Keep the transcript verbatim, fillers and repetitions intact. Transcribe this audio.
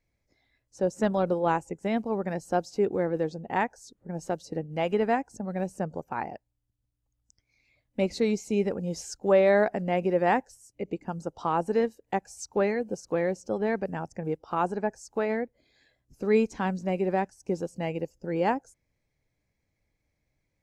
So similar to the last example, we're going to substitute wherever there's an x, we're going to substitute a negative x, and we're going to simplify it. Make sure you see that when you square a negative x, it becomes a positive x squared. The square is still there, but now it's going to be a positive x squared. three times negative x gives us negative three x.